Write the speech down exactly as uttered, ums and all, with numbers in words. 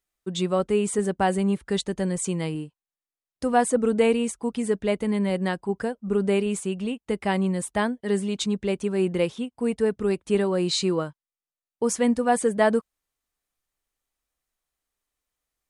от живота й са запазени в къщата на сина й. Това са бродерии с куки за плетене на една кука, бродерии с игли, такани на стан, различни плетива и дрехи, които е проектирала и шила. Освен това създадох